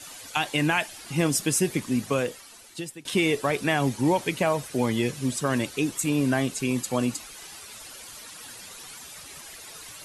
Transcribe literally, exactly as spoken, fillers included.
I, and not him specifically, but just a kid right now who grew up in California, who's turning eighteen, nineteen, twenty.